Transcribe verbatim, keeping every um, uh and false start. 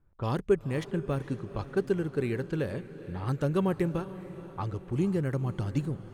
Carpet national பார்க்குக்கு பக்கத்துல இருக்குற இடத்துல நான் தங்க மாட்டேன்பா. அங்க புலிங்க நடமாட்டம் அதிகம்.